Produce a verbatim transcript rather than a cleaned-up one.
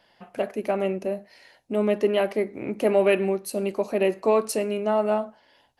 prácticamente. No me tenía que, que mover mucho, ni coger el coche, ni nada.